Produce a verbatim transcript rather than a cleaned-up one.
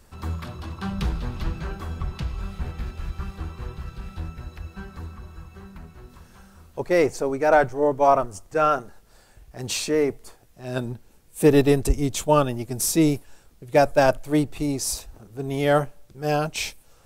Okay, so we got our drawer bottoms done and shaped and fitted into each one. And you can see we've got that three-piece veneer match